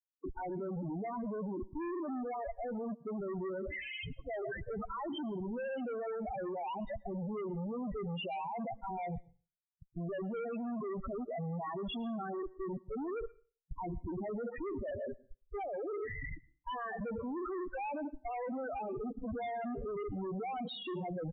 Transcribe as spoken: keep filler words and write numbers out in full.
I'm going to navigate it even more every single year. So if I can learn to learn a lot and do a really good job of regulating the approach and managing my insulin, I think I would feel better. So, uh, the glucose status follower on Instagram, if you watch, she has a